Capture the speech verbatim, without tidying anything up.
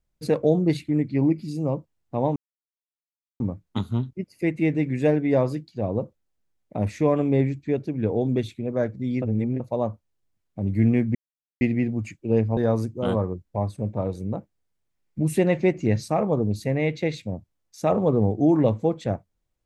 Mesela on beş günlük yıllık izin al. Tamam mı? Hı hı. Git Fethiye'de güzel bir yazlık kirala. Yani şu anın mevcut fiyatı bile on beş güne belki de yirmi lira falan. Hani günlüğü bir, bir, bir buçuk liraya falan yazlıklar Evet. var böyle pansiyon tarzında. Bu sene Fethiye sarmadı mı? Seneye Çeşme. Sarmadı mı? Urla, Foça.